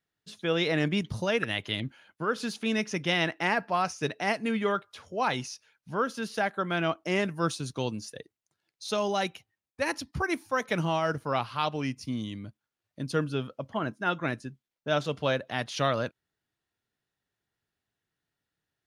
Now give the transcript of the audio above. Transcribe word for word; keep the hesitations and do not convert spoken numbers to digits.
Philly, and Embiid played in that game, versus Phoenix again, at Boston, at New York twice, versus Sacramento, and versus Golden State. So, like, that's pretty freaking hard for a hobbly team in terms of opponents. Now, granted, they also played at Charlotte.